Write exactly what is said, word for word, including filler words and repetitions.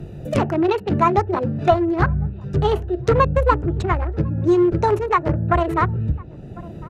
Se comen este caldo tlalpeño es que tú metes la cuchara y entonces la sorpresa